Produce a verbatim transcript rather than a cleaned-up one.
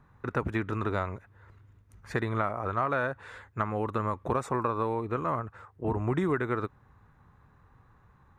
தப்பிச்சுக்கிட்டு இருந்திருக்காங்க. சரிங்களா? அதனால் நம்ம ஒருத்தர் குறை சொல்கிறதோ இதெல்லாம் ஒரு முடிவு எடுக்கிறதுக்கு